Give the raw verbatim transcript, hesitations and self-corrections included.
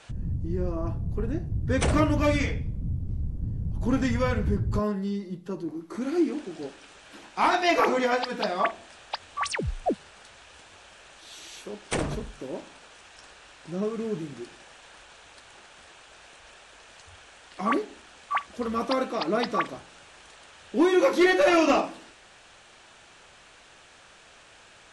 いやー、これで別館の鍵、これでいわゆる別館に行ったという。暗いよここ。雨が降り始めたよ。ちょっとちょっとナウローディング。あれこれまたあれか、ライターか。オイルが切れたようだ。